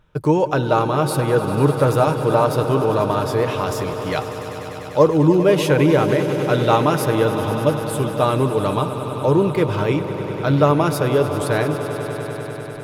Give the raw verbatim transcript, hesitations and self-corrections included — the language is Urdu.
کو علامہ سید مرتضیٰ خلاصۃ العلماء سے حاصل کیا اور علوم شرعیہ میں علامہ سید محمد سلطان العلماء اور ان کے بھائی علامہ سید حسین